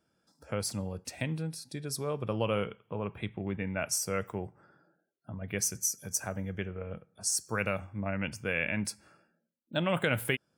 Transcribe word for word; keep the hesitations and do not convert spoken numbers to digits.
personal attendant did as well, but a lot of a lot of people within that circle, um, I guess it's it's having a bit of a, a spreader moment there. And I'm not going to feature